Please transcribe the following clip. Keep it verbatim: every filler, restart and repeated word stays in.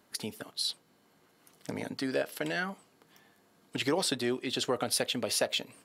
sixteenth notes. Let me undo that for now. What you could also do is just work on section by section.